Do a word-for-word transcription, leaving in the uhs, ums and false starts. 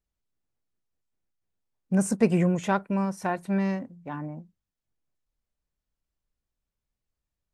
Nasıl peki, yumuşak mı, sert mi? Yani